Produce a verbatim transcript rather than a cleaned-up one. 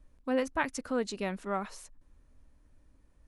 Well, it's back to college again for us.